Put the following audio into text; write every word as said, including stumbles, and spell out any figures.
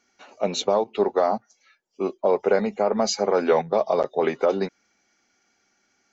Ens va atorgar el Premi Carme Serrallonga a la qualitat lingüística.